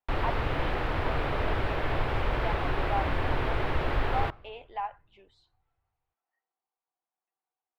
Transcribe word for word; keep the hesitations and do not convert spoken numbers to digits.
e la juice.